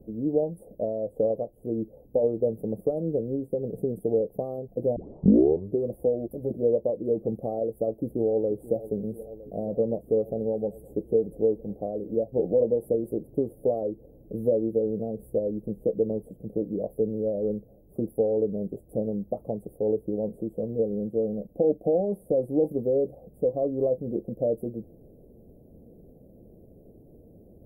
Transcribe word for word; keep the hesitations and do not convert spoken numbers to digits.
the U one, uh, so I've actually borrowed them from a friend and used them, and it seems to work fine. Again, I'm doing a full video about the OpenPilot, so I'll give you all those settings, uh, but I'm not sure if anyone wants to switch over to OpenPilot yet. But what I will say is it does fly very, very nice. Uh, you can shut the motors completely off in the air and free fall, and then just turn them back onto full if you want to, so I'm really enjoying it. Paul Pause says, love the vid, so how are you liking it compared to the